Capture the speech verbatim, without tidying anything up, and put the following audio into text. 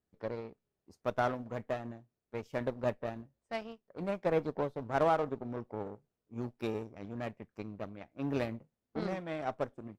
करे अस्पतालूं घटि आहिनि, पेशेंट बि घटि आहिनि। सही। इन करे जेको सो भर वारो जेको मुल्क हो यूके या यूनाइटेड किंगडम या इंग्लैंड, उन में अपॉर्चुनिटी